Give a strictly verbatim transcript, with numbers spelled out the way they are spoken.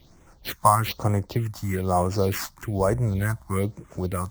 Sparse connectivity allows us to widen the network without